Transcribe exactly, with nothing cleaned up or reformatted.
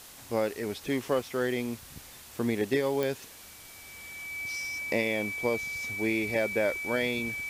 but it was too frustrating for me to deal with. And plus we had that rain